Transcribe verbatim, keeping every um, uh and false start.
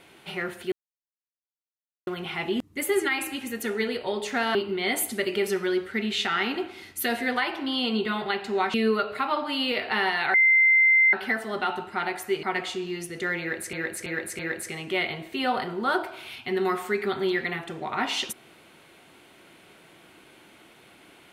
hair feeling heavy. This is nice because it's a really ultra light mist, but it gives a really pretty shine. So if you're like me and you don't like to wash, you probably uh, are are careful about the products, the products you use, the dirtier it's, it's, it's, it's gonna get and feel and look, and the more frequently you're gonna have to wash.